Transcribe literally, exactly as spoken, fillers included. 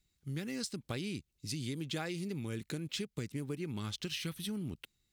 مےٚ نے ٲس نہٕ پیی ز ییمہِ جایہ ہٕنٛدۍ مٲلکن چھ پٔتمہ ؤریہ ماسٹر شف زیوٗنمت۔